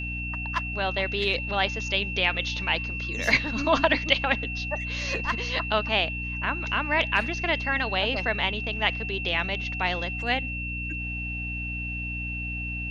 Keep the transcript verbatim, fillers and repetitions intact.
Will there be, will I sustain damage to my computer? Water damage. Okay, I'm I'm ready. I'm just gonna turn away okay. from anything that could be damaged by liquid.